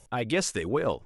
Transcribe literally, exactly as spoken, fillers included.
I guess they will.